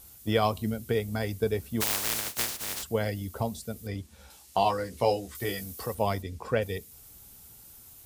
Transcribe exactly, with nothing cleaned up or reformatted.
the argument being made that if you are in a business where you constantly are involved in providing credit